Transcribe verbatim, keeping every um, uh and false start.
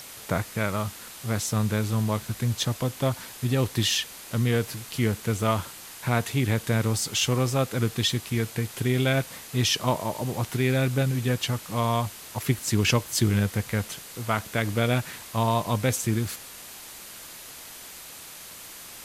el a Wes Anderson marketing csapata. Ugye ott is, amiatt kijött ez a hát hírheten rossz sorozat, előtt is kijött egy trélert, és a, a, a trélerben ugye csak a, a fikciós akciójeleneteket vágták bele, a, a beszélő